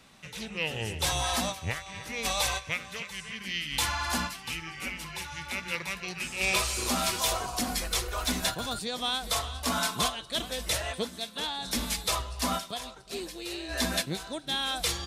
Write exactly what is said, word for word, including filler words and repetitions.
¿Cómo se llama? Juana Carmen, su canal para el kiwi, una